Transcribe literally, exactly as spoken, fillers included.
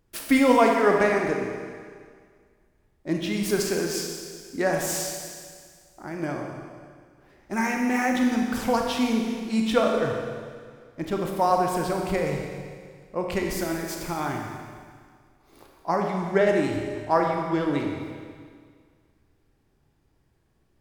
feel like you're abandoned. And Jesus says, yes, I know. And I imagine them clutching each other until the Father says, okay, okay, son, it's time. Are you ready? Are you willing?